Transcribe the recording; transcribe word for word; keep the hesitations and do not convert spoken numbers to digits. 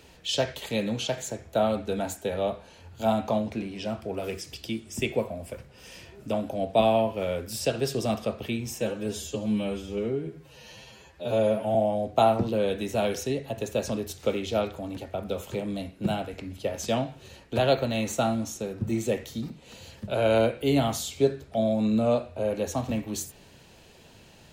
chaque créneau, chaque secteur de Mastera rencontre les gens pour leur expliquer c'est quoi qu'on fait. Donc, on part euh, du service aux entreprises, service sur mesure. Euh, on parle des A E C, attestation d'études collégiales qu'on est capable d'offrir maintenant avec l'unification, la reconnaissance des acquis. Euh, et ensuite, on a euh, le centre linguistique.